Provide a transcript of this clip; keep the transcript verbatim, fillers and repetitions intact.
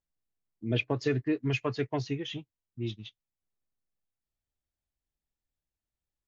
Mas pode ser que, mas pode ser que consigas, sim. Diz, diz.